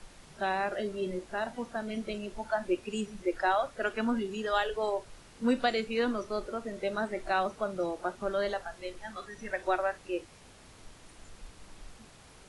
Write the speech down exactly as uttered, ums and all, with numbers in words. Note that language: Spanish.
buscar el bienestar justamente en épocas de crisis, de caos. Creo que hemos vivido algo muy parecido nosotros en temas de caos cuando pasó lo de la pandemia. No sé si recuerdas que